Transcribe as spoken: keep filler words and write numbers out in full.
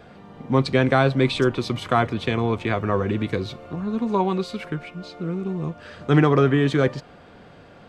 Once again, guys, make sure to subscribe to the channel if you haven't already, because we're a little low on the subscriptions. They're a little low. Let me know what other videos you like to see.